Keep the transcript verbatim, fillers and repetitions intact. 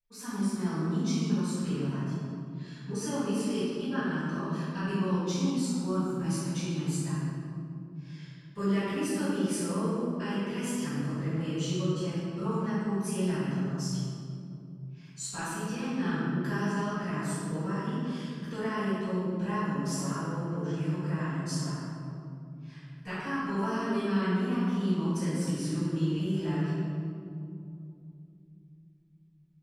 Sa nesmel ničím rozptýľovať. Musel myslieť iba na to, aby bol čím skôr v bezpečí mesta. Podľa Kristových slov aj kresťan potrebuje v živote rovnakú cieľavedomosť. Spasiteľ nám ukázal krásu povahy, ktorá je tou pravou slávou Božieho kráľovstva. Taká povaha nemá nejaký mocenský sľubný výhľad,